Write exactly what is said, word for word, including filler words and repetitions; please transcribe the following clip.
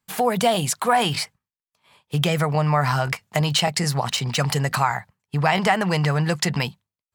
Four days, great. He gave her one more hug, then he checked his watch and jumped in the car. He wound down the window and looked at me.